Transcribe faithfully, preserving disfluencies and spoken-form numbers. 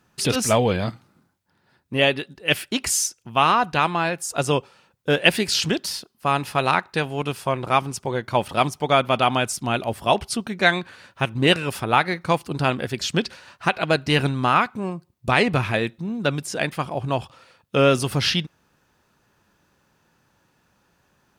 Das, das Blaue, ja. Ja, F X war damals, also äh, F X Schmidt war ein Verlag, der wurde von Ravensburger gekauft. Ravensburger war damals mal auf Raubzug gegangen, hat mehrere Verlage gekauft, unter anderem F X Schmidt, hat aber deren Marken beibehalten, damit sie einfach auch noch äh, so verschiedene